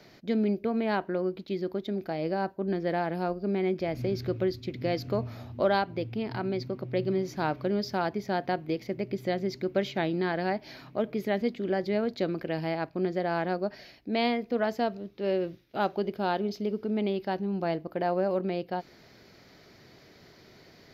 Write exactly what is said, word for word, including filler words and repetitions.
जो मिनटों में आप लोगों की चीज़ों को चमकाएगा। आपको नज़र आ रहा होगा कि मैंने जैसे ही इसके ऊपर छिड़का इसको, और आप देखें अब मैं इसको कपड़े की मदद से साफ़ करूँ, और साथ ही साथ आप देख सकते हैं किस तरह से इसके ऊपर शाइन आ रहा है और किस तरह से चूल्हा जो है वो चमक रहा है। आपको नज़र आ रहा होगा। मैं थोड़ा सा तो आपको दिखा रही हूँ इसलिए क्योंकि मैंने एक हाथ में मोबाइल पकड़ा हुआ है और मैं एक हाथ